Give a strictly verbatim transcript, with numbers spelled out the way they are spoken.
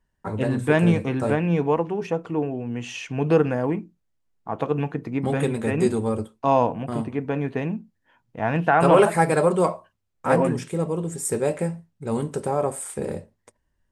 عجباني الفكرة البانيو دي. طيب البانيو برضو شكله مش مودرن أوي. أعتقد ممكن تجيب ممكن بانيو نجدده تاني. برضو. اه ممكن اه. تجيب بانيو تاني. يعني انت طب عامله اقول لك لحد. حاجة، انا برضو عندي اقول. مشكلة برضو في السباكة، لو انت تعرف